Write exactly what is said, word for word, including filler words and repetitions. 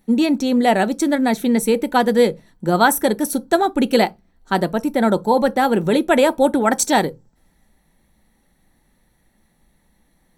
Indian டீம்ல ரவிச்சந்திரன் அஸ்வினை சேர்த்துக்காதது கவாஸ்கருக்கு சுத்தமா பிடிக்கல. அத பத்தி தன்னோட கோபத்தை அவர் வெளிப்படையா போட்டு உடைச்சிட்டாரு.